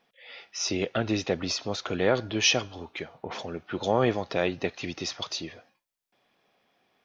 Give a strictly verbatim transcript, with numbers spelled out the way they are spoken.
C'est un des établissements scolaires de Sherbrooke, offrant le plus grand éventail d'activités sportives.